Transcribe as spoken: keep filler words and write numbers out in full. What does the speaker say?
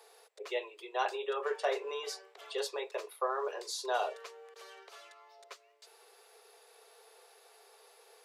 Again, you do not need to over tighten these, just make them firm and snug.